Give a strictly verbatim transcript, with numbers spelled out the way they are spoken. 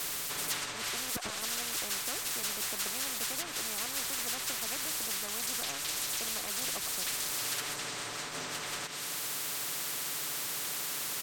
بتقومي بقى عامله الصوص، يعني بتتبليهم بكده وتقومي عامله صوص بنفس الحاجات بس بتزودي بقى المقادير اكتر.